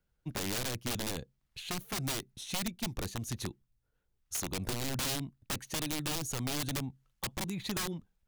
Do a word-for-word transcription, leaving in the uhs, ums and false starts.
തയ്യാറാക്കിയതിന് chef എന്നെ ശരിക്കും പ്രശംസിച്ചു. സുഗന്ധങ്ങളുടെയും ടെക്സ്ചറുകളുടെയും സംയോജനം അപ്രതീക്ഷിതവും